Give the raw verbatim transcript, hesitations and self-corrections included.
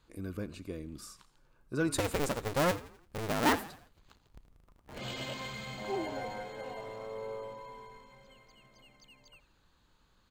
in adventure games. There's only two things that I can do. You can go left.